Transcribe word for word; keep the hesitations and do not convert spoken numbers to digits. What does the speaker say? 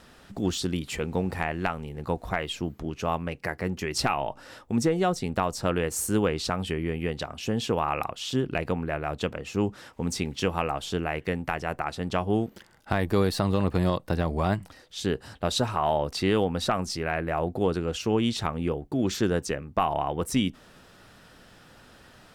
故事里全公开，让你能够快速捕捉美感跟诀窍哦。我们今天邀请到策略思维商学院院长孙世华老师来跟我们聊聊这本书。我们请志华老师来跟大家打声招呼。嗨，各位上中的朋友，大家午安。是，老师好。其实我们上集来聊过这个说一场有故事的简报啊，我自己